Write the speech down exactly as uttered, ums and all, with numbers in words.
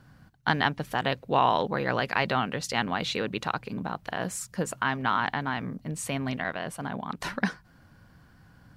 an empathetic wall where you're like, I don't understand why she would be talking about this because I'm not, and I'm insanely nervous and I want the